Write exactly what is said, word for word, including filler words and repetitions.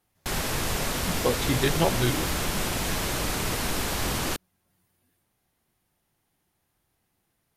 But he did not move.